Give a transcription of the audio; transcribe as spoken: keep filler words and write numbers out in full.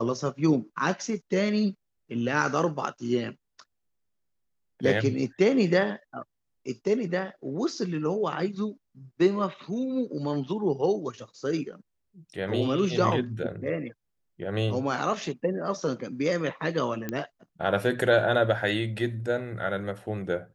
خلصها في يوم، عكس التاني اللي قاعد اربع ايام. لكن فاهم. التاني ده التاني ده وصل للي هو عايزه بمفهومه ومنظوره هو شخصيا، هو ملوش جميل دعوه جدا، بالتاني، هو جميل. ما يعرفش التاني اصلا كان بيعمل حاجه ولا لا. على فكرة أنا بحييك جدا على المفهوم ده،